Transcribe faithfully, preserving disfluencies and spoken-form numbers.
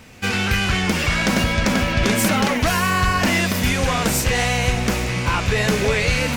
It's alright if you wanna stay. I've been waiting